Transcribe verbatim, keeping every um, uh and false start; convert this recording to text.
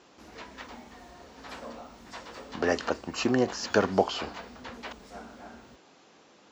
блядь, подключи меня к сбербоксу.